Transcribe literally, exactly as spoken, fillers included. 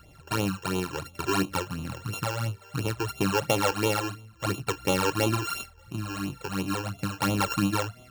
entre las preguntas de la persona sería cuestión de apagarle al, al espectador la luz y ponerlo en una fila